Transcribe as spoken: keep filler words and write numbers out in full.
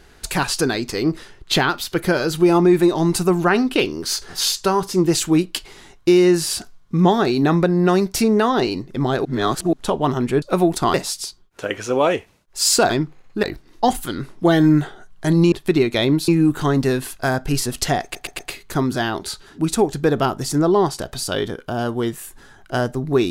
castinating, chaps, because we are moving on to the rankings. Starting this week is my number ninety-nine in my top one hundred of all time lists. Take us away. So, Lou, often when a new video games, new kind of uh, piece of tech comes out, we talked a bit about this in the last episode uh, with uh, the Wii.